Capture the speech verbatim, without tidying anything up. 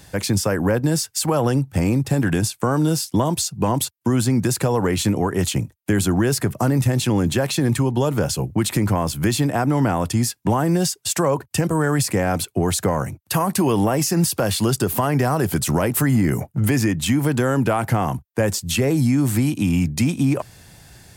Injection site redness, swelling, pain, tenderness, firmness, lumps, bumps, bruising, discoloration, or itching. There's a risk of unintentional injection into a blood vessel, which can cause vision abnormalities, blindness, stroke, temporary scabs, or scarring. Talk to a licensed specialist to find out if it's right for you. Visit Juvederm dot com. That's J U V E D E R.